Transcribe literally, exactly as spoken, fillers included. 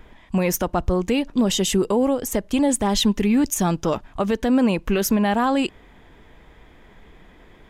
Maisto papildai nuo šešių eurų septyniasdešimt trijų centų, o vitaminai plus mineralai